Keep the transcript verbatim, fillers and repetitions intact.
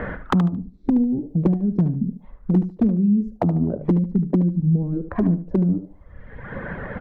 Uh, so well done. The stories are there to build moral character